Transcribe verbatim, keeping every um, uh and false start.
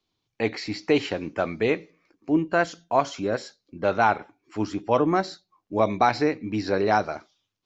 Existeixen també puntes òssies de dard fusiformes o amb base bisellada.